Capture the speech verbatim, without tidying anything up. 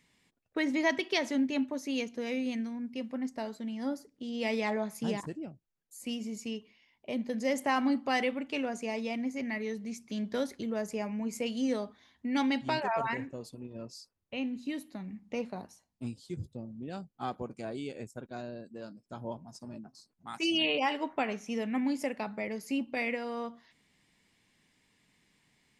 Pues fíjate que hace un tiempo sí, estuve viviendo un tiempo en Estados Unidos y allá lo Ah, ¿en hacía. serio? Sí, sí, sí. Entonces estaba muy padre porque lo hacía allá en escenarios distintos y lo hacía muy seguido. No me ¿Y en qué parte de pagaban Estados Unidos? en Houston, Texas. En Houston, mira. Ah, porque ahí es cerca de, de donde estás vos, más o menos. Más o menos. Sí, algo parecido, no muy cerca, pero sí, pero